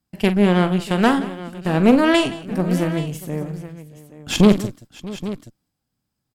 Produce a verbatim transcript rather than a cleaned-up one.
כבירה ראשונה, תאמינו לי, גם זה מניסיון. שנית, שנית.